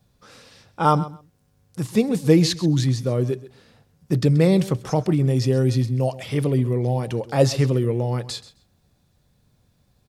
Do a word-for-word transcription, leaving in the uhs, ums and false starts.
Um, the thing with these schools is, though, that the demand for property in these areas is not heavily reliant or as heavily reliant